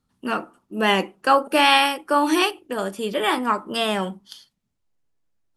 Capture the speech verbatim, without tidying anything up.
ngọt và câu ca câu hát đồ thì rất là ngọt ngào.